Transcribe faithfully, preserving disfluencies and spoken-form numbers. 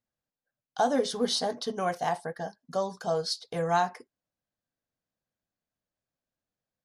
Others were sent to North Africa, Gold Coast, Iraq,